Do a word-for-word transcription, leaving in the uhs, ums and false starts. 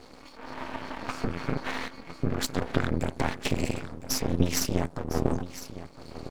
nuestro plan de ataque se inicia como